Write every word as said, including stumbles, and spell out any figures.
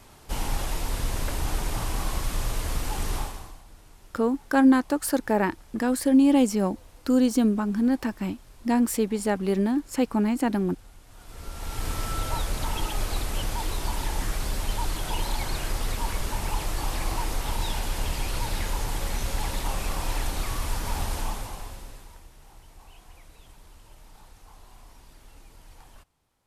खौ कर्नाटक सोरखारा गावसोरनि रायजोआव टुरिज्म बांहोनो थाखाय गांसे बिजाब लिरनो सायख'नाय जादोंमोन।